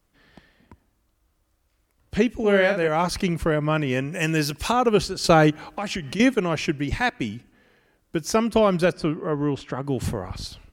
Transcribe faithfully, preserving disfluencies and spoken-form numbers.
People are out there asking for our money, and, and there's a part of us that say, I should give and I should be happy, but sometimes that's a, a real struggle for us.